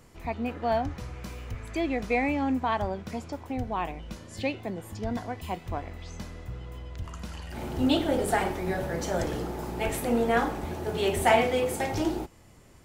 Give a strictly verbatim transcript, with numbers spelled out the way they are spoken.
Pregnant Glow? Steal your very own bottle of crystal clear water straight from the Steel Network headquarters. Uniquely designed for your fertility. Next thing you know, you'll be excitedly expecting